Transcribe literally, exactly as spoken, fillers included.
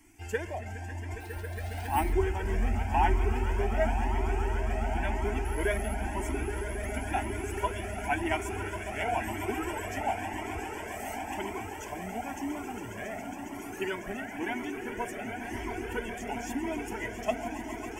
제거. 광고에만 있는 말뿐인 프로그램. 그냥 돈이 고량진 코스는 특한 스터디 관리 학습을 매월 무료로 지원. 편입은 정보가 중요하다는데 김영편이 고량진 캠퍼스는 편입 후 십 년 이상의 전통